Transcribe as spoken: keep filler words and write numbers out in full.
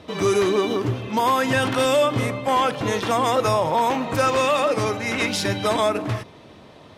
گروه مای قومی پاک نژاد هم تبار و ریشه دار